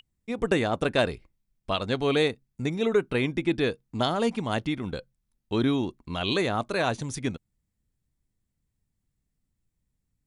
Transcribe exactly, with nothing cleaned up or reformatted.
പ്രിയപ്പെട്ട യാത്രക്കാരെ, പറഞ്ഞ പോലെ നിങ്ങളുടെ ട്രെയിൻ ടിക്കറ്റ് നാളേക്ക് മാറ്റിയിട്ടുണ്ട്. ഒരു നല്ല യാത്ര ആശംസിക്കുന്നു.